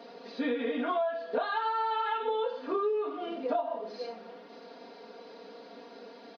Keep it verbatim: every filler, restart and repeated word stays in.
Si no estamos juntos,